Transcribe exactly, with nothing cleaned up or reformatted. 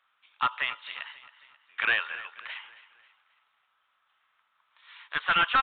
Atenție! Grele lupte. Însă în acea